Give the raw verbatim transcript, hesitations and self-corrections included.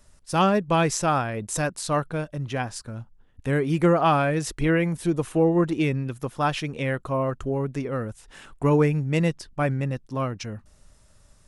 Side by side sat Sarka and Jaska, their eager eyes peering through the forward end of the flashing air car toward the Earth, growing minute by minute larger.